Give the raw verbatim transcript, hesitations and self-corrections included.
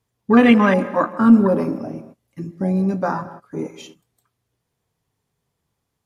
wittingly or unwittingly, in bringing about creation.